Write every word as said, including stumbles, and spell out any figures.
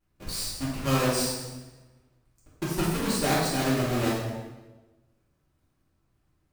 because it's the first step starting to